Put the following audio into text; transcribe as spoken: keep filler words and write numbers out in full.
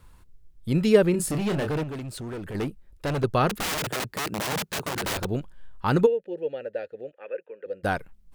இந்தியாவின் சிறிய நகரங்களின் சூழல்களை தனது பார்வையாளர்களுக்கு நகர்த்த கொண்டதாகவும் அனுபவபூர்வமானதாகவும் அவர் கொண்டு வந்தார்.